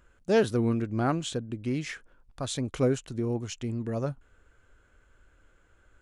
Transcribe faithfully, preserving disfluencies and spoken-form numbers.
"There's the wounded man," said De Guiche, passing close to the Augustine brother.